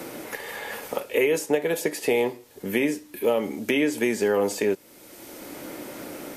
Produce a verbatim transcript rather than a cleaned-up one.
Uh, A is negative sixteen, v, um, B is V zero, and C is